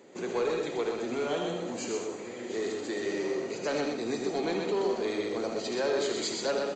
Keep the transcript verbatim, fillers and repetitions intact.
De cuarenta y cuarenta y nueve años, cuyos este, están en este momento eh, con la posibilidad de solicitar